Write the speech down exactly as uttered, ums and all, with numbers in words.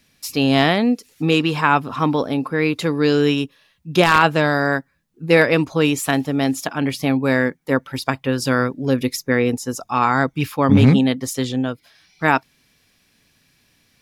stand, maybe have humble inquiry to really gather their employees' sentiments to understand where their perspectives or lived experiences are before mm-hmm. making a decision of perhaps